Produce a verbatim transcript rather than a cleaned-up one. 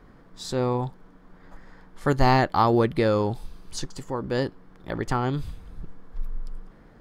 So for that, I would go sixty-four bit every time.